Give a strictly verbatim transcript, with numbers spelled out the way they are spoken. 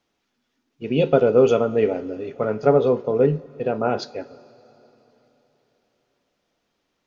Hi havia aparadors a banda i banda, i quan entraves al taulell era mà esquerra.